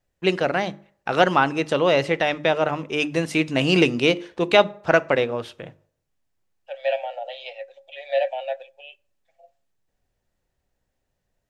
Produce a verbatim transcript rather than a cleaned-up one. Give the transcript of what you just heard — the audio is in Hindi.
ब्लिंक कर रहे हैं। अगर मान के चलो ऐसे टाइम पे अगर हम एक दिन सीट नहीं लेंगे तो क्या फर्क पड़ेगा उस पर? सर मेरा मानना ना ये है, बिल्कुल ही मेरा मानना बिल्कुल।